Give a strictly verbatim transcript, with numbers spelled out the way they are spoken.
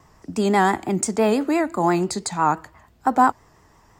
Dina, and today we are going to talk about